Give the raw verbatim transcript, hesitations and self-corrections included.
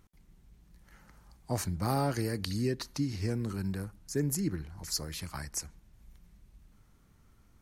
Offenbar reagiert die Hirnrinde sensibel auf solche Reize.